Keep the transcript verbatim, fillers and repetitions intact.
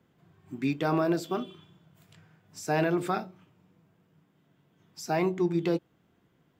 beta minus one sine alpha sign to beta